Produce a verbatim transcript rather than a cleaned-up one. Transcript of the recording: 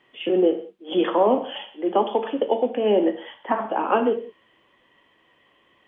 jeune l'Iran, les entreprises européennes tardent à investir